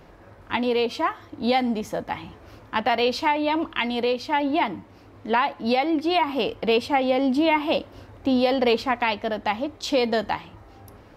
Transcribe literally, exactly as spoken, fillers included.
आणि रेषा यन दिसत आहे। आता रेषा यम आणि रेषा यन ला यल जी आहे, रेषा यल जी आहे ती यल रेषा काय करत आहे, छेदत आहे।